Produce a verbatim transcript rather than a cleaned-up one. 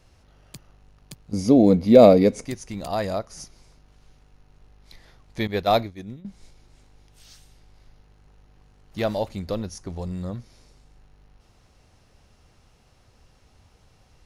So, und ja, jetzt geht's gegen Ajax. Wenn wir da gewinnen. Die haben auch gegen Donetsk gewonnen, ne?